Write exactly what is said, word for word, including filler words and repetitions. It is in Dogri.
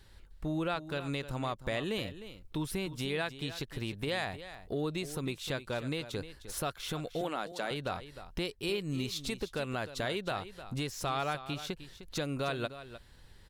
पूरा करने थमां पैह्‌लें तुसें जेह्‌ड़ा किश खरीदेआ ऐ ओह्दी समीक्षा करने च सक्षम होना चाहिदा ते एह् निश्चत करना चाहिदा जे सारा किश चंगा लग्गा